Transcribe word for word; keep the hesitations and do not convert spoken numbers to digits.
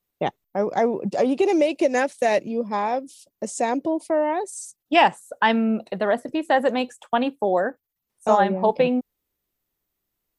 Yeah. I, I, are you going to make enough that you have a sample for us? Yes. I'm. The recipe says it makes twenty-four. So oh, I'm yeah, hoping okay.